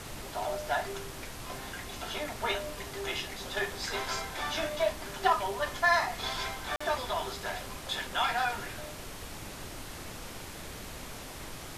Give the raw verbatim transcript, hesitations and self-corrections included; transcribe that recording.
Dollars Day. If you win divisions two to six, you get double the cash. Double Dollars Day. Tonight only.